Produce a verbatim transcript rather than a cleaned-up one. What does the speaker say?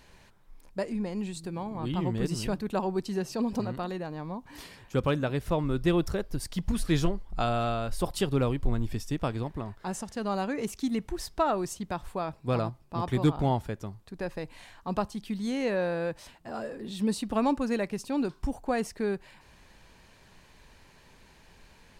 Bah, humaine, justement, oui, par humaine, opposition oui. à toute la robotisation dont on mmh. a parlé dernièrement. Tu vas parler de la réforme des retraites, ce qui pousse les gens à sortir de la rue pour manifester, par exemple. À sortir dans la rue, et ce qui ne les pousse pas aussi parfois. Voilà, par, par donc les deux à... points en fait. Tout à fait. En particulier, euh, euh, je me suis vraiment posé la question de pourquoi est-ce que